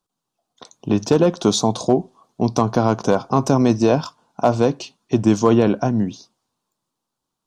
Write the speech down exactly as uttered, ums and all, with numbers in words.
Les dialectes centraux ont un caractère intermédiaire avec et des voyelles à muit.